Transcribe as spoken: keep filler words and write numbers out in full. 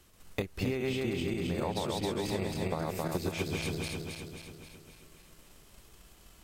A P H D may also be obtained by physicians.